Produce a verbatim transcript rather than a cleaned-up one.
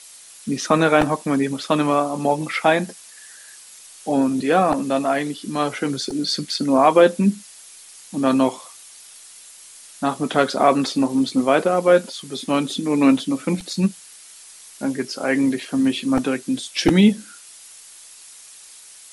in die Sonne reinhocken, wenn die Sonne mal am Morgen scheint. Und ja, und dann eigentlich immer schön bis siebzehn Uhr arbeiten und dann noch nachmittags, abends noch ein bisschen weiterarbeiten, so bis neunzehn Uhr, neunzehn Uhr fünfzehn. Dann geht's eigentlich für mich immer direkt ins Gymi.